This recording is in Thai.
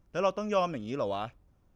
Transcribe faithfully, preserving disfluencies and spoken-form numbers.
แล้วเราต้องยอมอย่างนี้เหรอวะ